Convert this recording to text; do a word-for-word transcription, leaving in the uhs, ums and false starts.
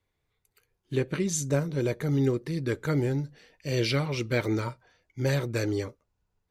Le président de la communauté de communes est Georges Bernat, maire d'Amiens.